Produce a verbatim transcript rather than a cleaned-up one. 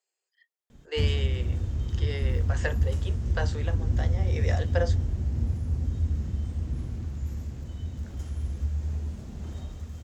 de que va a hacer trekking, para subir las montañas, ideal para su